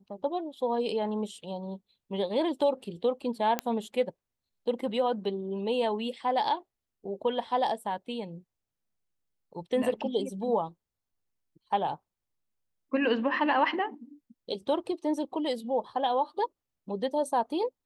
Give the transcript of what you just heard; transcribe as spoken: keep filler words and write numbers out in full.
تعتبر صغير يعني، مش يعني مش غير التركي. التركي انت عارفة مش كده، التركي بيقعد بالمية وي حلقة، وكل حلقة ساعتين، لا وبتنزل كل كتير. أسبوع حلقة. كل اسبوع حلقة واحدة؟ التركي بتنزل كل أسبوع حلقة واحدة، مدتها ساعتين،